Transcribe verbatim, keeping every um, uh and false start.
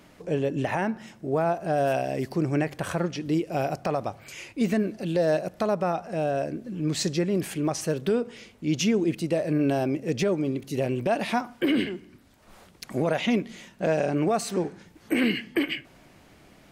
العام ويكون هناك تخرج للطلبة. إذن الطلبة المسجلين في الماستر اثنين يجيوا ابتداء جاوا من ابتداء البارحة ورايحين نواصلوا